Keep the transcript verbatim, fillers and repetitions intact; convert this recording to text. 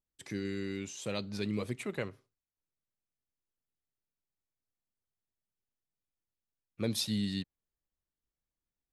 Parce que ça a l'air des animaux affectueux quand même. Même si